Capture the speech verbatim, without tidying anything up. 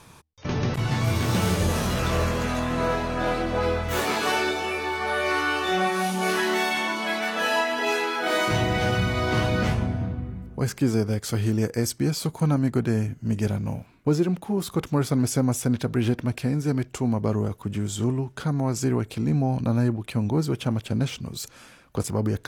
Wasikiza idhaa ya Kiswahili ya S B S. Uko na Migode Migerano. Waziri Mkuu Scott Morrison amesema Senator Bridget McKenzie ametuma barua ya kujiuzulu kama waziri wa kilimo na naibu kiongozi wa chama cha Nationals kwa sababu ya